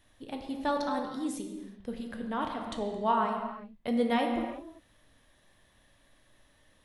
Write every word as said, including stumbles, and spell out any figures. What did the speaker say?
and he felt uneasy, though he could not have told why. And the night before,